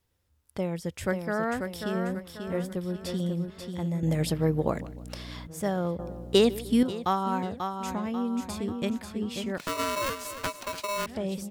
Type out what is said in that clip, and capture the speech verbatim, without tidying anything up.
There's a trigger, there's, a trigger, cue, there's the routine, and then there's a reward. So if you are trying to increase your face